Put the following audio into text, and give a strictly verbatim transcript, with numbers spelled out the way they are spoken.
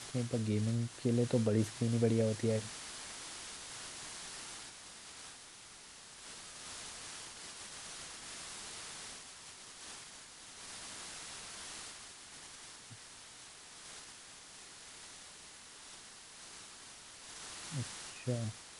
नहीं पर गेमिंग के लिए तो बड़ी स्क्रीन ही बढ़िया होती है। अच्छा